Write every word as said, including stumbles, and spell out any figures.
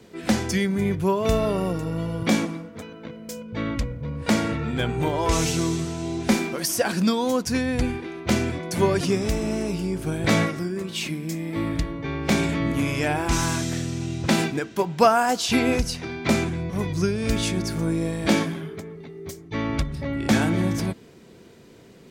Ти мій Бог, не можу осягнути твоєї величі, ніяк не побачить обличчя твоє.